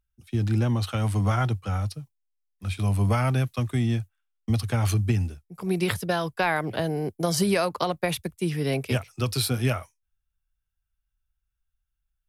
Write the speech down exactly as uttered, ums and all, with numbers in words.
Via dilemma's ga je over waarden praten. En als je het over waarden hebt, dan kun je met elkaar verbinden. Dan kom je dichter bij elkaar en dan zie je ook alle perspectieven, denk ik. Ja, dat is, uh, ja.